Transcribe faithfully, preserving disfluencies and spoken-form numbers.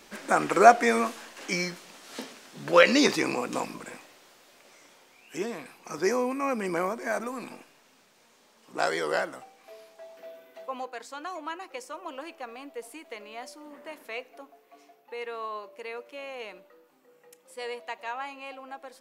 Tan rápido y buenísimo el hombre. Sí, ha sido uno de mis mejores alumnos, Flavio Gala. Como personas humanas que somos, lógicamente sí, tenía sus defectos, pero creo que se destacaba en él una persona